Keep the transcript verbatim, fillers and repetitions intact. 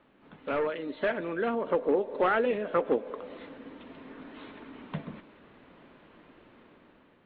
فهو إنسان له حقوق وعليه حقوق.